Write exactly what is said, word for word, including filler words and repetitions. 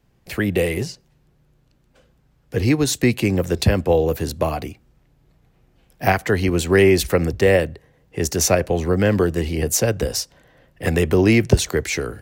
three days. But he was speaking of the temple of his body. After he was raised from the dead, his disciples remembered that he had said this, and they believed the scripture